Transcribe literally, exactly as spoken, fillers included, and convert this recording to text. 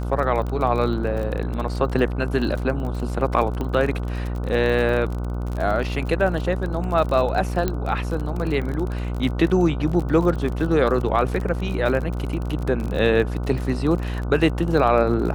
تتفرج على طول على المنصات اللي بتنزل الافلام والمسلسلات على طول دايركت. آه عشان كده انا شايف ان هم بقوا اسهل واحسن ان هم اللي يعملوه، يبتدوا يجيبوا بلوجرز ويبتدوا يعرضوا. على فكره في اعلانات كتير جدا آه في التلفزيون بدات تنزل على